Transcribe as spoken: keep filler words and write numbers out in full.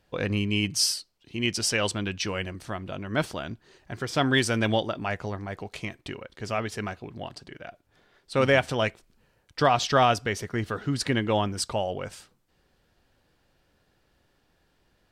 and he needs he needs a salesman to join him from Dunder Mifflin. And for some reason, they won't let Michael, or Michael can't do it, because obviously Michael would want to do that. So they have to like draw straws basically for who's going to go on this call with